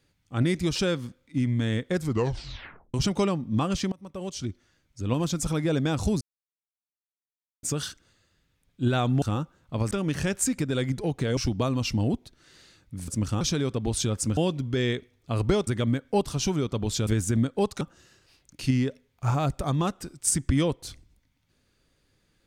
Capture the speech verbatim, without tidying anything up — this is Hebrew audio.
אני הייתי יושב עם עט ודף, רושם כל יום, מה רשימת מטרות שלי? זה לא מה שאני צריך להגיע ל-מאה אחוז. צריך לעמוד לך, אבל יותר מחצי כדי להגיד, אוקיי, היום שהוא בעל משמעות, ועצמך, קשה להיות הבוס של עצמך. עוד בהרבה עוד, זה גם מאוד חשוב להיות הבוס של עצמך, וזה מאוד קשה, כי ההתאמת ציפיות,